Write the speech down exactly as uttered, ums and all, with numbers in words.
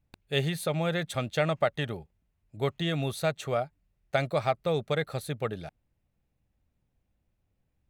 ଏହି ସମୟରେ ଛଞ୍ଚାଣ ପାଟିରୁ, ଗୋଟିଏ ମୂଷାଛୁଆ, ତାଙ୍କ ହାତ ଉପରେ ଖସିପଡ଼ିଲା ।